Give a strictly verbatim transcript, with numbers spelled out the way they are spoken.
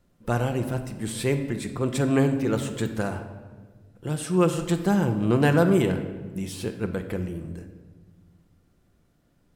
Barare i fatti più semplici concernenti la società. La sua società non è la mia, disse Rebecca Lynde.